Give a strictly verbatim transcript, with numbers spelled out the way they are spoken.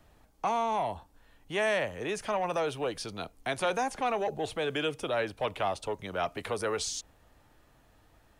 Oh, yeah, it is kind of one of those weeks, isn't it? And so that's kind of what we'll spend a bit of today's podcast talking about, because there is